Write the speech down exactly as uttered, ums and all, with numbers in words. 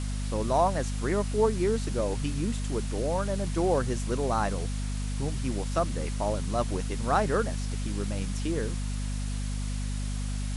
So long as three or four years ago he used to adorn and adore his little idol, whom he will someday fall in love with in right earnest if he remains here.